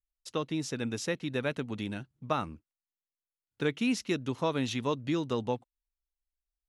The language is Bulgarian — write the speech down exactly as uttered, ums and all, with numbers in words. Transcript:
сто седемдесет и девета година, Бан. Тракийският духовен живот бил дълбоко